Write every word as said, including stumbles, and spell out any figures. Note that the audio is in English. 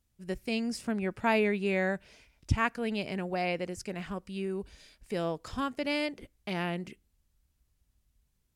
the things from your prior year, tackling it in a way that is going to help you feel confident and